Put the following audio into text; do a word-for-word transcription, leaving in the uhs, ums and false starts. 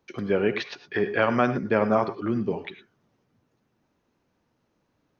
Unverrickt et Herman Bernhard Lundborg.